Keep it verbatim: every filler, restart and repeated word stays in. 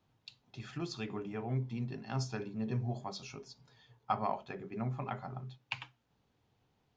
Die Flussregulierung dient in erster Linie dem Hochwasserschutz, aber auch der Gewinnung von Ackerland.